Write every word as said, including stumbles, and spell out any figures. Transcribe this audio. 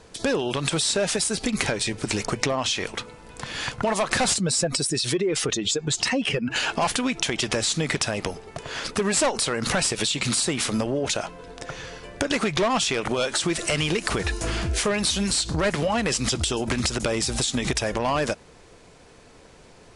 Spilled onto a surface that's been coated with liquid glass shield. One of our customers sent us this video footage that was taken after we'd treated their snooker table. The results are impressive, as you can see from the water. But liquid glass shield works with any liquid. For instance, red wine isn't absorbed into the base of the snooker table either.